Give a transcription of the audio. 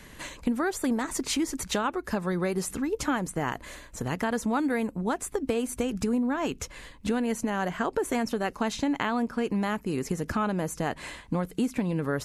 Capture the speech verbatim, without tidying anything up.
Conversely, Massachusetts' job recovery rate is three times that. So that got us wondering, what's the Bay State doing right? Joining us now to help us answer that question, Alan Clayton Matthews. He's economist at Northeastern University.